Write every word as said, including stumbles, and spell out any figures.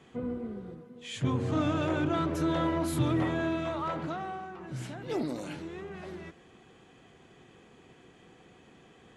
Şu Fırat'ın suyu akar.